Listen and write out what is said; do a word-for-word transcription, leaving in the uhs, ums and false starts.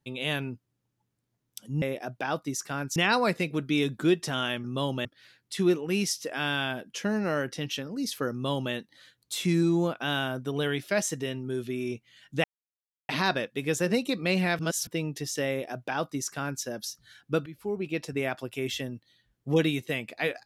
and about these concepts. Now I think would be a good time moment to at least uh, turn our attention, at least for a moment, to uh, the Larry Fessenden movie, The Habit, because I think it may have something to say about these concepts. But before we get to the application, what do you think? I,